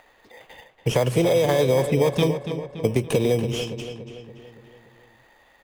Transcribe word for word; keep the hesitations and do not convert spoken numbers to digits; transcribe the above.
مش عارفين اي حاجة، هو في بطل ما بيتكلمش.